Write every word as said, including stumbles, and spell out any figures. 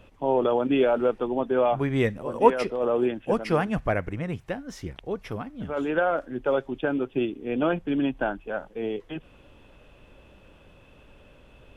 Hola, buen día, Alberto, ¿cómo te va? Muy bien. Buen día ocho, a toda la audiencia. ¿Ocho también. años para primera instancia? ¿Ocho años? En realidad, estaba escuchando, sí, eh, no es primera instancia, eh, es